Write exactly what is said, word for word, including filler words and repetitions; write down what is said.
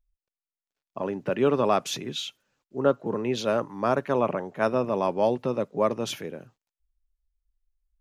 A l'interior de l'absis, una cornisa marca l'arrencada de la volta de quart d'esfera.